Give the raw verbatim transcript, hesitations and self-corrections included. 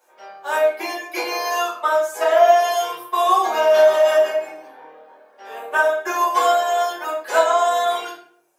I can give myself away, and I'm the one who comes